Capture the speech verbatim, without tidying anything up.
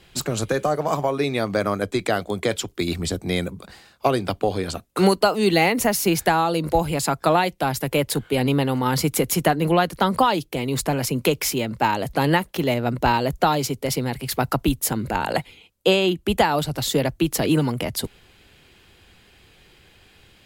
Sä teit aika vahvan linjanvedon, että ikään kuin ketsuppi-ihmiset, niin alinta pohjasakka. Mutta yleensä siis tämä alin pohjasakka laittaa sitä ketsuppia nimenomaan sitten, että sitä niin kuin laitetaan kaikkeen just tällaisin keksien päälle tai näkkileivän päälle tai sitten esimerkiksi vaikka pizzan päälle. Ei, pitää osata syödä pizza ilman ketsuppia.